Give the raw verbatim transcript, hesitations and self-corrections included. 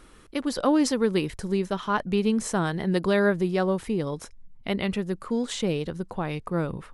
It was always a relief to leave the hot beating sun and the glare of the yellow fields and enter the cool shade of the quiet grove.